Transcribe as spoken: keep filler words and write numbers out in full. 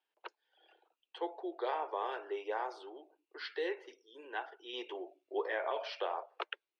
Tokugawa Ieyasu bestellte ihn nach Edo, wo er auch starb.